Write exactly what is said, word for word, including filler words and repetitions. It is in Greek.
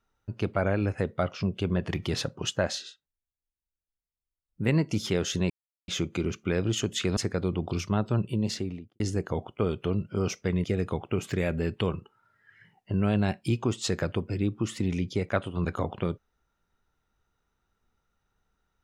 και παράλληλα θα υπάρξουν και μετρικές αποστάσεις. Δεν είναι τυχαίο, συνέχισε ο κύριος Πλεύρης, ότι σχεδόν τοις εκατό των κρουσμάτων είναι σε ηλικίες δεκαοκτώ ετών έως πενήντα και δεκαοκτώ έως τριάντα ετών, ενώ ένα είκοσι τοις εκατό περίπου στην ηλικία κάτω των δεκαοκτώ ετών.